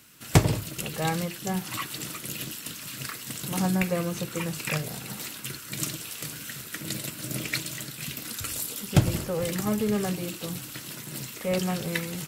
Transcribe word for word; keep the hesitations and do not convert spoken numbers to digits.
Nagamit na. Mahal ng lemon sa Pinas kaya. Kasi dito eh, mahal din naman dito. Kaya lang eh,